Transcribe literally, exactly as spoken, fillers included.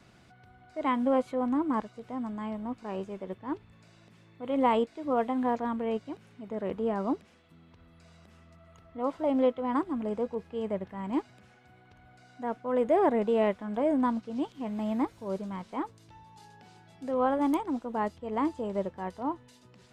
രണ്ട് വശവും ഒന്ന് മറിച്ചിട്ട് നന്നായി ഒന്ന് ഫ്രൈ ചെയ്തെടുക്കാം. ഒരു ലൈറ്റ് ഗോൾഡൻ കളർ ആകുമ്പോഴേക്കും ഇത് റെഡിയാകും. ലോ ഫ്ലെയിമിലിട്ട് വേണം നമ്മളിത് കുക്ക് ചെയ്തെടുക്കാൻ. ഇതപ്പോൾ ഇത് റെഡി ആയിട്ടുണ്ട്. ഇത് നമുക്കിനി എണ്ണയിൽ നിന്ന് കോരി മാറ്റാം. ഇതുപോലെ തന്നെ നമുക്ക് ബാക്കിയെല്ലാം ചെയ്തെടുക്കാം കേട്ടോ.